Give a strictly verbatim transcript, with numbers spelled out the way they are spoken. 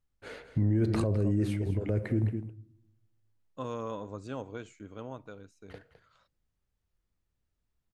Mieux travailler sur nos lacunes. Euh, vas-y, en vrai, je suis vraiment intéressé.